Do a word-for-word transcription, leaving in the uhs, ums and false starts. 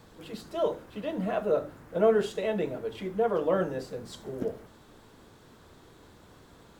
But she still, she didn't have a, an understanding of it. She'd never learned this in school.